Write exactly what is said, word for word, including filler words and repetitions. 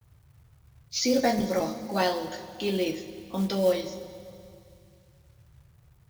Sir Benfro, gweld, gilydd, ond doedd.